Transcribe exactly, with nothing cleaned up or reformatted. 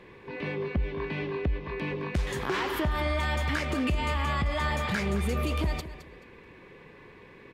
I fly like paper, get high like planes. If you catch